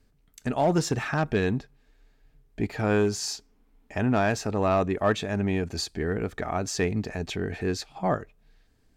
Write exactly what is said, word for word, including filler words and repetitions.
And all this had happened because Ananias had allowed the arch enemy of the Spirit of God, Satan, to enter his heart.